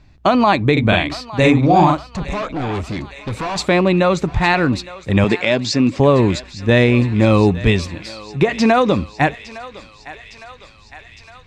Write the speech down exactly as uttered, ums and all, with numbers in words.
Unlike big banks, they want to partner with you. The Frost family knows the patterns. They know the ebbs and flows. They know business. Get to know them at